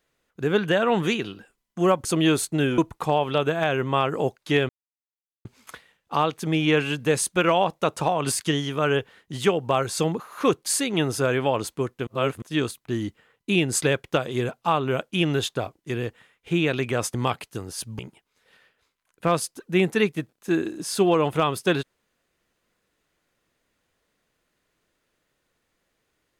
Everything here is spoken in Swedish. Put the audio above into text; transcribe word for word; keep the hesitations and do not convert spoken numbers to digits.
Och det är väl där de vill. Våra som just nu uppkavlade ärmar och eh, allt mer desperata talskrivare jobbar som skjutsingen så här i valspurten för att just bli insläppta i det allra innersta, i det heligaste maktens bing. Fast det är inte riktigt eh, så de framställer.